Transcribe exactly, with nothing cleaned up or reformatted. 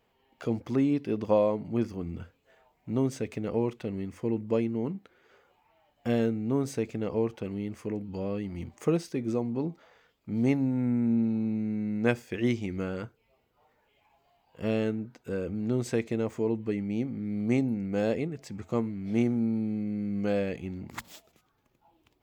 complete idgham with غنة. نون ساكنة or تنوين followed by نون and نون ساكنة or تنوين followed by ميم. First example من نفعهما and uh, نون ساكنة followed by ميم من ماء, it's become من ماء.